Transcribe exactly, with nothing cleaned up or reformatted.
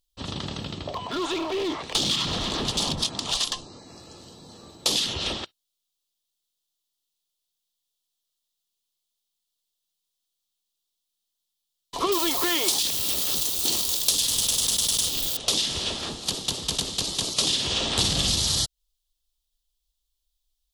Losing B! Losing B!